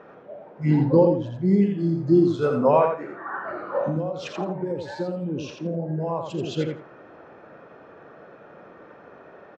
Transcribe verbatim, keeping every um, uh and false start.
Em dois mil e dezenove, nós conversamos com o nosso secretário